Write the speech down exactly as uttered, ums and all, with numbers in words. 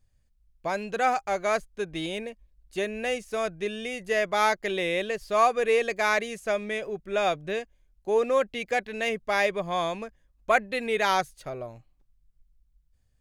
पन्द्रह अगस्त दिन चेन्नइसँ दिल्ली जयबाक लेल सब रेलगाड़ीसबमे उपलब्ध कोनो टिकट नहि पाबि हम बड्ड निराश छलहुँ।